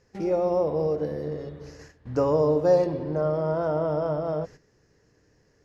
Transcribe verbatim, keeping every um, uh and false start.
fiore dove nasce